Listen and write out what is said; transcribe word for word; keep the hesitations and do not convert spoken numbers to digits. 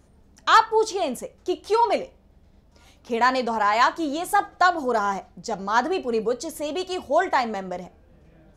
आप पूछिए इनसे कि क्यों मिले। खेड़ा ने दोहराया कि यह सब तब हो रहा है जब माधवी पुरी बुच्च सेबी की होल टाइम मेंबर है।